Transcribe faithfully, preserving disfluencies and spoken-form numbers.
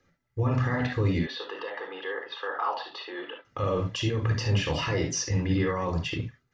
One practical use of the decameter is for altitude of geopotential heights in meteorology.